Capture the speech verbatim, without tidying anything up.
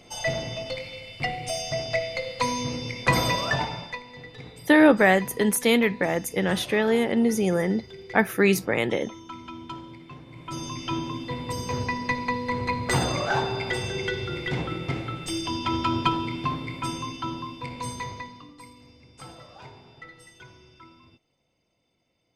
Thoroughbreds and Standardbreds in Australia and New Zealand are Frise branded.